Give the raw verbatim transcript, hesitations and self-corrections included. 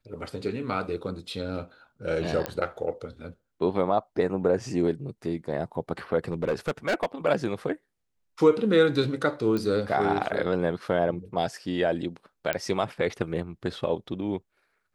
Era bastante animado aí quando tinha eh, jogos É. da Copa, né? Pô, foi uma pena o Brasil ele não ter ganho a Copa que foi aqui no Brasil. Foi a primeira Copa no Brasil, não foi? Foi primeiro em dois mil e quatorze, é, foi, Cara, foi. eu lembro que foi, era muito massa que ali parecia uma festa mesmo, o pessoal tudo.